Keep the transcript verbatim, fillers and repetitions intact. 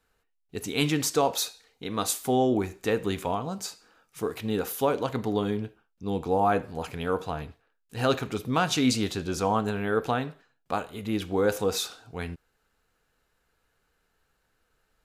If the engine stops, it must fall with deadly violence, for it can neither float like a balloon nor glide like an aeroplane. The helicopter is much easier to design than an aeroplane, but it is worthless when